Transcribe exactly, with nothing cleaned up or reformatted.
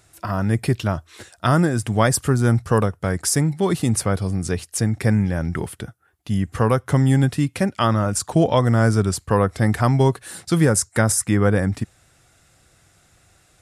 Arne Kittler. Arne ist Vice President Product bei Xing, wo ich ihn zweitausendsechzehn kennenlernen durfte. Die Product Community kennt Arne als Co-Organizer des Product Tank Hamburg sowie als Gastgeber der M T